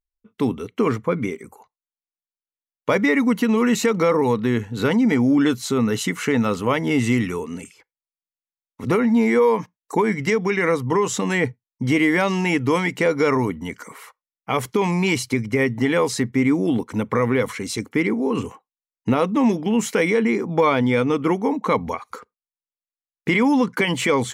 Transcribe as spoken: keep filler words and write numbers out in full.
оттуда, тоже по берегу. По берегу тянулись огороды, за ними улица, носившая название Зеленый. Вдоль нее кое-где были разбросаны деревянные домики огородников, а в том месте, где отделялся переулок, направлявшийся к перевозу, на одном углу стояли бани, а на другом — кабак. Переулок кончался